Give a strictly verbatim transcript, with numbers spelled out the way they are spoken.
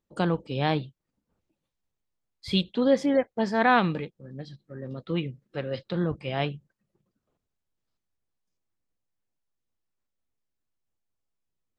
toca lo que hay. Si tú decides pasar hambre, bueno, ese es problema tuyo, pero esto es lo que hay.